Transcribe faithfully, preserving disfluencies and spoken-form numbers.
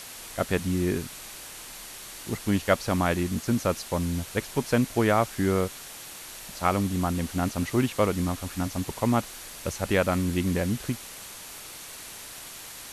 gab ja die, ursprünglich gab es ja mal den Zinssatz von sechs Prozent pro Jahr für Zahlungen, die man dem Finanzamt schuldig war oder die man vom Finanzamt bekommen hat. Das hat ja dann wegen der Niedrig